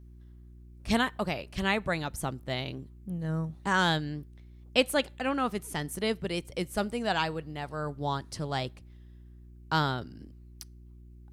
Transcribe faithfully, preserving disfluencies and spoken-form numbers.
Can I, okay, can I bring up something? No. Um, it's like, I don't know if it's sensitive, but it's, it's something that I would never want to like, um,